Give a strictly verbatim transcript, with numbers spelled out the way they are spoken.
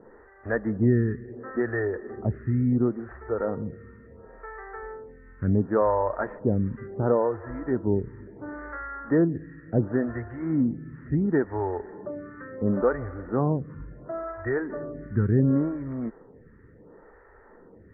نه دیگه دل اسیر رو دوست دارم، همه جا اشکم سرازیره و دل از زندگی سیره و انگار این روزا دل داره میمیره.